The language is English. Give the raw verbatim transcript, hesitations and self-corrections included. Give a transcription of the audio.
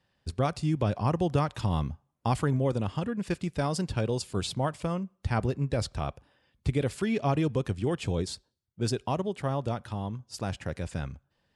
is brought to you by Audible dot com, offering more than one hundred fifty thousand titles for smartphone, tablet, and desktop. To get a free audiobook of your choice, visit audible trial dot com slash trek F M.